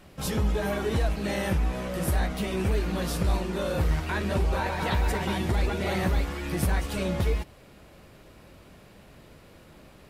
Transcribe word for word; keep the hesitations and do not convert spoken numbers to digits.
You to hurry up now, cause I can't wait much longer. I know I got to be right now, cause I can't get